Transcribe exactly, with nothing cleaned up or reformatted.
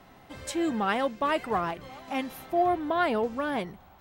two-mile bike ride and four-mile run.